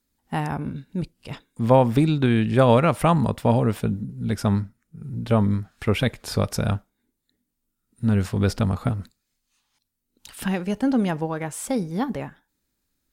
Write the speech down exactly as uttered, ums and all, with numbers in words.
eh, mycket. Vad vill du göra framåt? Vad har du för liksom, drömprojekt så att säga? När du får bestämma själv. Fan, jag vet inte om jag vågar säga det.